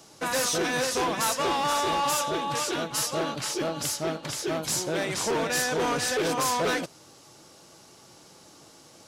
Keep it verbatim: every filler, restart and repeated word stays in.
عشق و هوا میخونه باشه کمک